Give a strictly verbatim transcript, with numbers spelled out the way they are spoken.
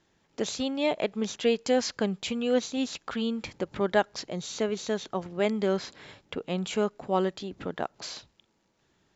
The senior administrators continuously screened the products and services of vendors to ensure quality products